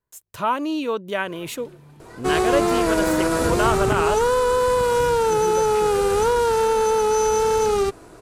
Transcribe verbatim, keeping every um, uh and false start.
स्थानीयोद्यानेषु नगरजीवनस्य कोलाहलात्